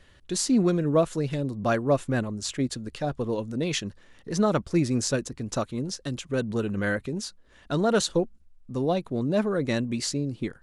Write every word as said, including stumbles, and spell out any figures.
To see women roughly handled by rough men on the streets of the capital of the nation is not a pleasing sight to Kentuckians and to red-blooded Americans, and let us hope the like will never again be seen here.